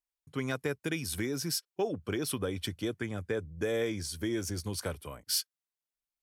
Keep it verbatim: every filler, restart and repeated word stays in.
em até três vezes ou o preço da etiqueta em até dez vezes nos cartões.